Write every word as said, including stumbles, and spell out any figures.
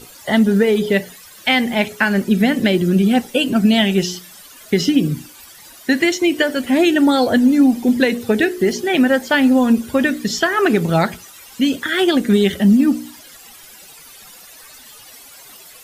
en bewegen en echt aan een event meedoen, die heb ik nog nergens gezien. Het is niet dat het helemaal een nieuw compleet product is. Nee, maar dat zijn gewoon producten samengebracht die eigenlijk weer een nieuw